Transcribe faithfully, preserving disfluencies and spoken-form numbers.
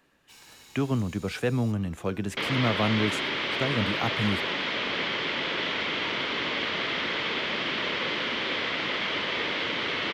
Dürren und Überschwemmungen infolge des Klimawandels steigern die Abhängigkeit.